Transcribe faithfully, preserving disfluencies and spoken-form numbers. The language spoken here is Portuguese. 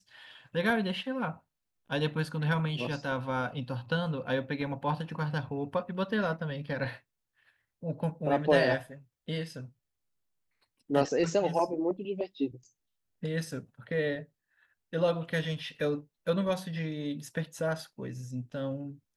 Legal, e deixei lá. Aí depois, quando realmente já Nossa. tava entortando, aí eu peguei uma porta de guarda-roupa e botei lá também, que era um, com- um Para apoiar. M D F. Isso. É, Nossa, esse é um isso, hobby muito divertido. isso, porque e logo que a gente. Eu, eu não gosto de desperdiçar as coisas, então.